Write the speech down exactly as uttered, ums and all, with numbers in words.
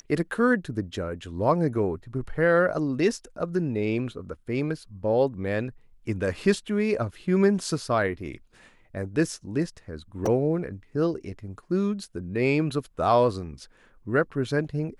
It occurred to the judge long ago to prepare a list of the names of the famous bald men in the history of human society, and this list has grown until it includes the names of thousands, representing